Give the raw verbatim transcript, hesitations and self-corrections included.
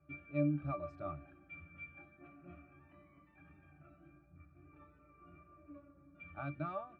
in Palestine. And now,